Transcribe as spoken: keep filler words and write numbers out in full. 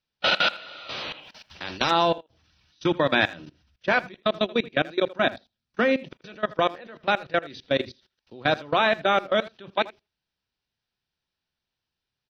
And now, Superman, champion of the weak and the oppressed, strange visitor from interplanetary space, who has arrived on Earth to fight